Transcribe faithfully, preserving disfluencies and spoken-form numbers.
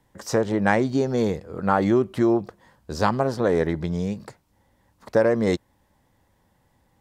Dceři, najdi mi na YouTube Zamrzlej rybník, v kterém je